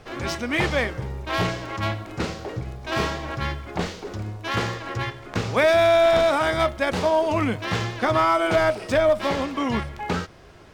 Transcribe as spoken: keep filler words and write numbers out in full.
Listen to me, baby. Well, hang up that phone, come out of that telephone booth.